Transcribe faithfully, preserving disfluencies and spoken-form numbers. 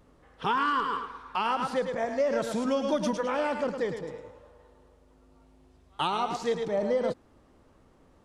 हाँ, आपसे पहले रसूलों को झुटलाया करते थे। आपसे पहले